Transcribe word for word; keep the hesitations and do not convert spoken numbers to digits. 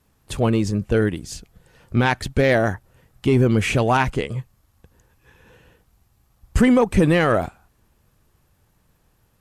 twenties and thirties. Max Baer gave him a shellacking. Primo Carnera